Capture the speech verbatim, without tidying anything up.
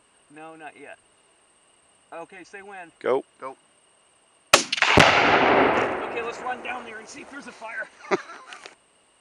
No, not yet. Okay, say when. Go. Go. Okay, let's run down there and see if there's a fire.